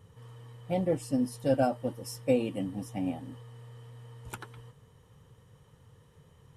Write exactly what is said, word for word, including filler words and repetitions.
Henderson stood up with a spade in his hand.